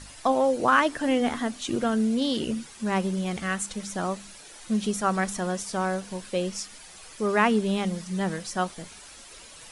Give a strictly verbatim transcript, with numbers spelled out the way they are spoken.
Oh, why couldn't it have chewed on me? Raggedy Ann asked herself when she saw Marcella's sorrowful face, for Raggedy Ann was never selfish.